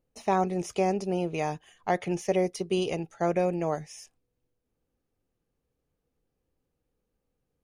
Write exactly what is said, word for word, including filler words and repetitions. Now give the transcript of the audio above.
found in Scandinavia are considered to be in Proto-Norse.